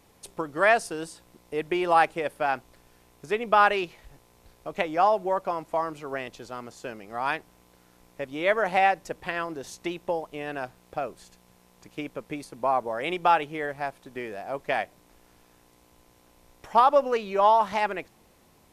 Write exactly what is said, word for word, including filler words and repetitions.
progresses, it'd be like if, uh, does anybody, okay, y'all work on farms or ranches, I'm assuming, right? Have you ever had to pound a steeple in a post to keep a piece of barbed wire? Anybody here have to do that? Okay. Probably you all have an